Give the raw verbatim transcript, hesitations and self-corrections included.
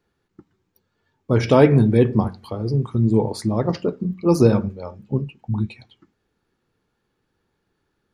Bei steigenden Weltmarktpreisen können so aus Lagerstätten Reserven werden und umgekehrt.